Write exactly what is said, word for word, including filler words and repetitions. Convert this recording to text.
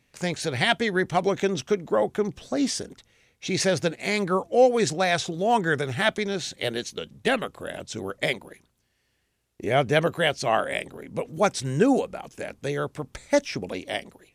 thinks that happy Republicans could grow complacent. She says that anger always lasts longer than happiness, and it's the Democrats who are angry. Yeah, Democrats are angry, but what's new about that? They are perpetually angry.